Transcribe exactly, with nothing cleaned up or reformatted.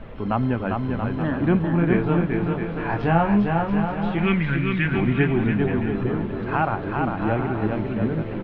또 남녀 갈등 이런 부분에 대해서 가장 지금 현재 논의되고 있는 내용을 잘 알고 이야기를 해주시면